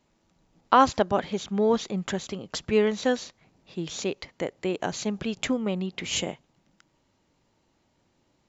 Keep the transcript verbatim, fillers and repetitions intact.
Asked about his most interesting experiences he said that there are simply too many to share